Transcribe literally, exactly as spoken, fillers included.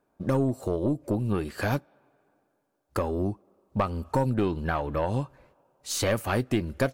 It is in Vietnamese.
đau khổ của người khác, cậu bằng con đường nào đó sẽ phải tìm cách